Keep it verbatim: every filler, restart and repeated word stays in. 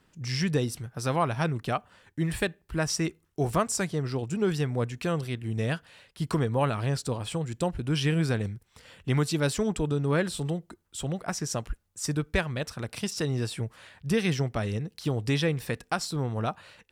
du judaïsme, à savoir la Hanouka, une fête placée au vingt-cinquième jour du neuvième mois du calendrier lunaire qui commémore la restauration du temple de Jérusalem. Les motivations autour de Noël sont donc, sont donc assez simples. C'est de permettre la christianisation des régions païennes qui ont déjà une fête à ce moment-là